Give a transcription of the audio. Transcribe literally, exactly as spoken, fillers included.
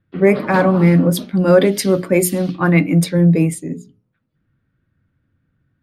Rick Adelman was promoted to replace him on an interim basis.